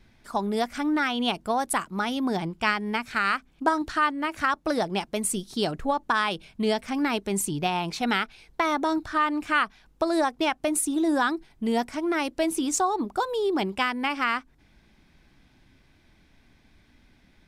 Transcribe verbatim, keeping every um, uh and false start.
ของเนื้อข้างในเนี่ยก็จะไม่เหมือนกันนะคะบางพันธุ์นะคะเปลือกเนี่ยเป็นสีเขียวทั่วไปเนื้อข้างในเป็นสีแดงใช่ไหมแต่บางพันธุ์ค่ะเปลือกเนี่ยเป็นสีเหลืองเนื้อข้างในเป็นสีส้มก็มีเหมือนกันนะคะ